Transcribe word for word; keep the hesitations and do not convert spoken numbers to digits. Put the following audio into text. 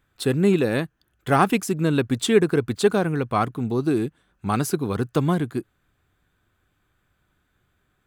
சென்னையில டிராஃபிக் சிக்னல்ல பிச்சை எடுக்கற பிச்சைக்காரங்கள பார்க்கும்போது மனசுக்கு வருத்தமா இருக்கு.